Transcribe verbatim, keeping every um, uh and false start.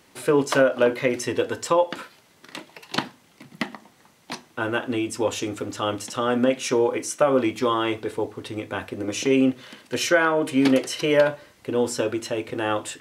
Filter located at the top, and that needs washing from time to time. Make sure it's thoroughly dry before putting it back in the machine. The shroud unit here can also be taken out